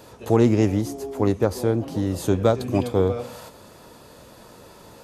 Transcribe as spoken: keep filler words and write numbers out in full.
pour les grévistes, pour les personnes qui se battent contre